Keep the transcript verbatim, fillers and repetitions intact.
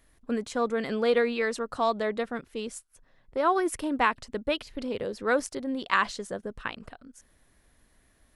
When the children in later years recalled their different feasts, they always came back to the baked potatoes roasted in the ashes of the pine cones.